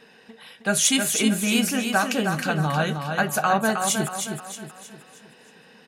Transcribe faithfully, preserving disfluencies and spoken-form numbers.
Das Schiff in Wesel-Datteln-Kanal als Arbeitsschiff.